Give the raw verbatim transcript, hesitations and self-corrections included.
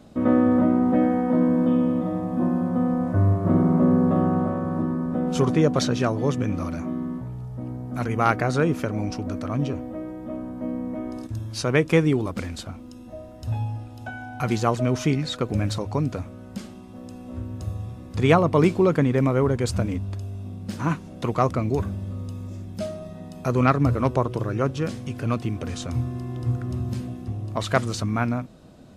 Sortir a passejar el gos ben d'hora. Arribar a casa i fer-me un suc de taronja. Saber què diu la premsa. Avisar els meus fills que comença el conte. Triar la pel·lícula que anirem a veure aquesta nit. Ah, trucar al cangur. Adonar-me que no porto rellotge i que no tinc pressa. Els caps de setmana